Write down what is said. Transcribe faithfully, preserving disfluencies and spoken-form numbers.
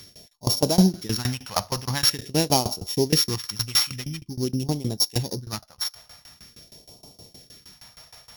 Ostré hutě zanikla po druhé světové válce v souvislosti s vysídlením původního německého obyvatelstva.